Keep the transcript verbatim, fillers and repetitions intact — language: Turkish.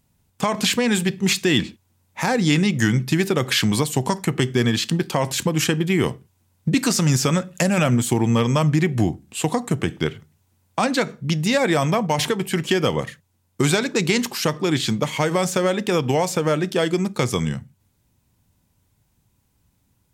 Tartışma henüz bitmiş değil. Her yeni gün Twitter akışımıza sokak köpeklerine ilişkin bir tartışma düşebiliyor. Bir kısım insanın en önemli sorunlarından biri bu. Sokak köpekleri. Ancak bir diğer yandan başka bir Türkiye de var. Özellikle genç kuşaklar içinde hayvanseverlik ya da doğa severlik yaygınlık kazanıyor.